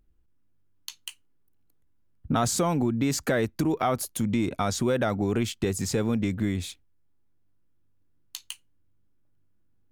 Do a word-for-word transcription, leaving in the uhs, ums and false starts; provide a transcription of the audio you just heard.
Na sun go dey sky throughout today as weather go reach thirty-seven degrees.